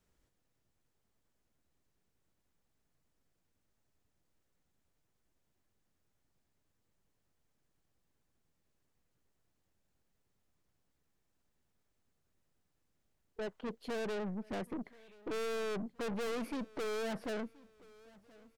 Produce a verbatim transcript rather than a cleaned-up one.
Ya, qué chévere, o sea, sí. Eh, pues yo visité hace